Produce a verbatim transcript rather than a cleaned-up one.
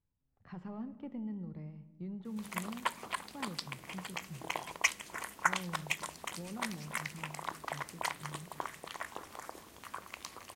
가사와 함께 듣는 노래 윤종신의 축구에서 함께했습니다. 워낙 뭐 가사